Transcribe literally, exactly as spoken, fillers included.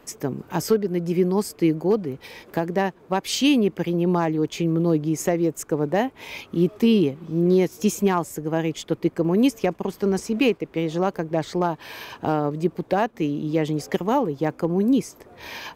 Особенно девяностые годы, когда вообще не принимали очень многие советского, да, и ты не стеснялся говорить, что ты коммунист. Я просто на себе это пережила, когда шла э, в депутаты, и я же не скрывала, я коммунист.